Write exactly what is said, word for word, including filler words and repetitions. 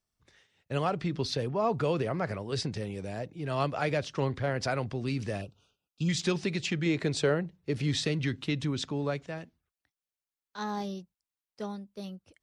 And a lot of people say, well, I'll go there. I'm not going to listen to any of that. You know, I'm, I got strong parents. I don't believe that. Do you still think it should be a concern if you send your kid to a school like that? I don't think